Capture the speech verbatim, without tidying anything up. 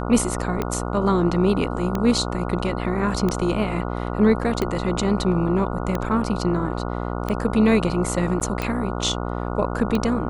Missus Coates, alarmed immediately, wished they could get her out into the air, and regretted that her gentlemen were not with their party tonight. There could be no getting servants or carriage. What could be done?